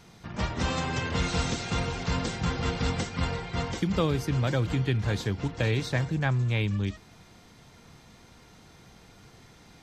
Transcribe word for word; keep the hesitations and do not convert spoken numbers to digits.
Chúng tôi xin mở đầu chương trình thời sự quốc tế sáng thứ Năm ngày mười